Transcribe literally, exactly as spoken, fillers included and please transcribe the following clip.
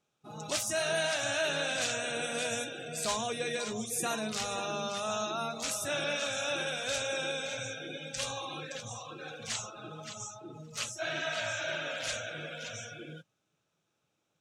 حسین سایه روی سر من، حسین سایه مادر من، حسین